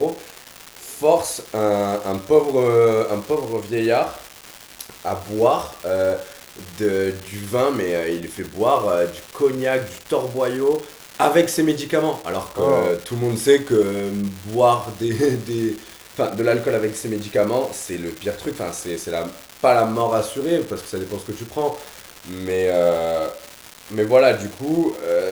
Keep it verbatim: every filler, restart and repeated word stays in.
force un, un, pauvre, un pauvre vieillard à boire euh, de, du vin, mais euh, il lui fait boire euh, du cognac, du torboyau avec ses médicaments. Alors que oh. euh, tout le monde sait que euh, boire des, des, de l'alcool avec ses médicaments, c'est le pire truc. Enfin, c'est, c'est la, pas la mort assurée, parce que ça dépend ce que tu prends. Mais, euh, mais voilà, du coup, euh,